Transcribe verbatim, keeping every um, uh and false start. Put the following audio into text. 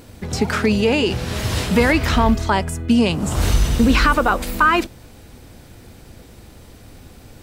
to create very complex beings. We have about five